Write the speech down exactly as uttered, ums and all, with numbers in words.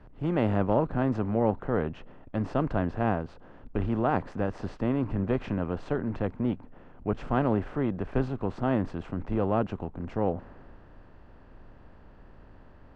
He may have all kinds of moral courage, and sometimes has, but he lacks that sustaining conviction of a certain technique which finally freed the physical sciences from theological control.